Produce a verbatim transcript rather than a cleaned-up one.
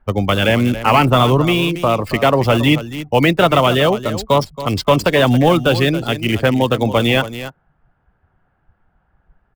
T'acompanyarem abans d'anar a dormir, per ficar-vos al llit, o mentre treballeu, que ens, cost, ens consta que hi ha molta gent a qui li fem molta companyia